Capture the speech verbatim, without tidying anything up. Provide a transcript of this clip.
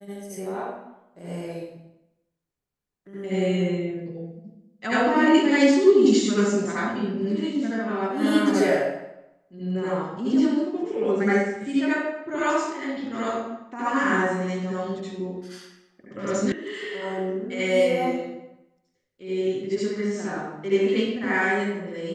sei lá, é, É, é um país, país turístico, assim, sabe? Muita gente vai pra lá pra. Índia. Não, Índia é muito populoso, mas fica próximo, né? Que pró- tá na Ásia, né? Então, tipo, é próximo. A Índia. É, ele- deixa eu pensar. Ele tem praia também.